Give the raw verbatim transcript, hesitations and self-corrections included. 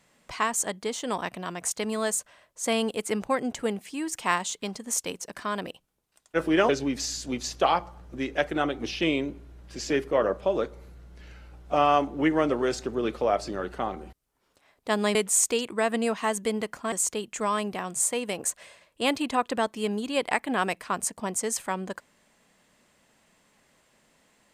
pass additional economic stimulus, saying it's important to infuse cash into the state's economy. If we don't, as we've, we've stopped the economic machine to safeguard our public, um, we run the risk of really collapsing our economy. Dunlap, state revenue has been declining, the state drawing down savings, and he talked about the immediate economic consequences from the